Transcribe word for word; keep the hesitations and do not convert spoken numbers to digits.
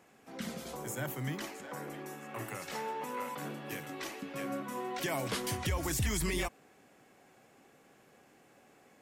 Is that for me? Okay. Yeah. Yeah. Yo, yo, excuse me.